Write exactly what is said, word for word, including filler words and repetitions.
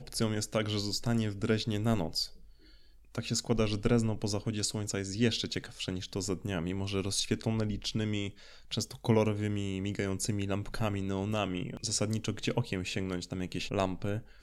Opcją jest tak, że zostanie w Dreźnie na noc. Tak się składa, że Drezno po zachodzie słońca jest jeszcze ciekawsze niż to za dnia, mimo że rozświetlone licznymi, często kolorowymi, migającymi lampkami, neonami. Zasadniczo gdzie okiem sięgnąć tam jakieś lampy.